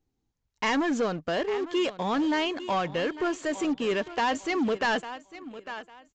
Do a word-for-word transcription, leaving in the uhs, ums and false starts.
Amazon پر ان کی on line order processing کی رفتار سے متاثر